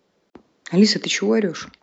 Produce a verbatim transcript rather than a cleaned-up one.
алиса ты чего орешь